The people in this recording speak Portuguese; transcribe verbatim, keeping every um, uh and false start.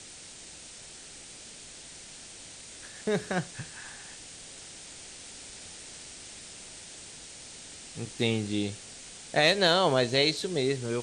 Entendi. É, não, mas é isso mesmo. Eu